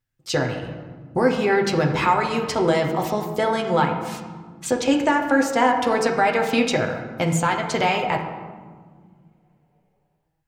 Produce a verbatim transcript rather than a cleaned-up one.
Journey. We're here to empower you to live a fulfilling life. So take that first step towards a brighter future and sign up today at